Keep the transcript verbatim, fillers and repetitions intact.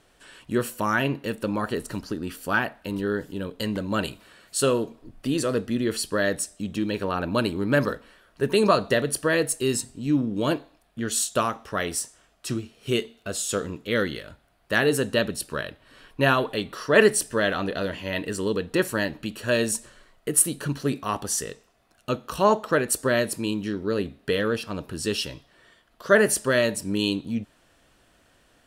You're fine if the market is completely flat and you're, you know, in the money. So these are the beauty of spreads. You do make a lot of money. Remember, the thing about debit spreads is you want your stock price to hit a certain area. That is a debit spread. Now, a credit spread, on the other hand, is a little bit different because it's the complete opposite. A call credit spreads mean you're really bearish on the position. Credit spreads mean you